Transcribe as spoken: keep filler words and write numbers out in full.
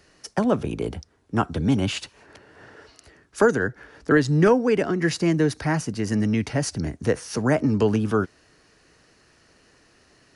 elevated, not diminished. Further, there is no way to understand those passages in the New Testament that threaten believers